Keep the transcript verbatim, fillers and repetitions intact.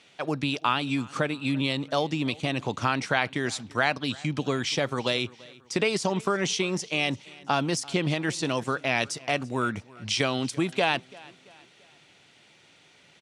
That would be I U Credit Union, L D Mechanical Contractors, Bradley Hubler Chevrolet, Today's Home Furnishings, and uh, Miss Kim Henderson over at Edward Jones. We've got